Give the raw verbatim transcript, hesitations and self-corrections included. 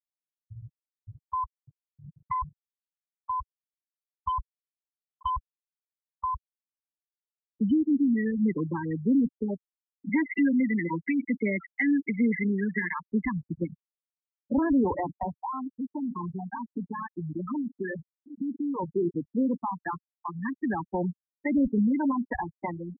zeven uur middelbare binnenstad, zes uur Midden-Europese tijd en zeven uur Zuid-Afrikaanse tijd. Radio R S A is van Zuid-Afrika in de Johannesburg. U op deze tweede paasdag van harte welkom bij deze Nederlandse uitzending